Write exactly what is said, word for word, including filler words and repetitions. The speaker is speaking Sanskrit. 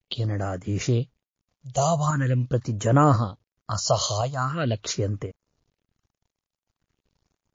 केनडादेशे दावानलं प्रति जनाः असहायाः लक्ष्यन्ते।